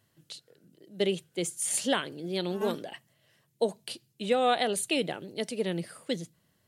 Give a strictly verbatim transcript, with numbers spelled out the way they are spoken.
brittisk slang genomgående. Mm. Och jag älskar ju den. Jag tycker den är skit